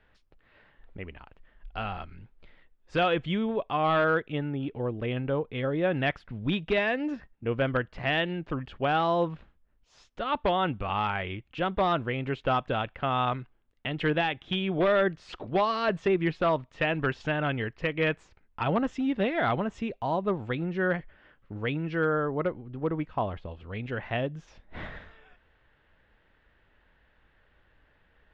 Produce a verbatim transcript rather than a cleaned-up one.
Maybe not. Um, so if you are in the Orlando area next weekend, November tenth through twelfth, stop on by. Jump on ranger stop dot com. Enter that keyword squad. Save yourself ten percent on your tickets. I want to see you there. I want to see all the Ranger, Ranger, what do, what do we call ourselves? Ranger heads?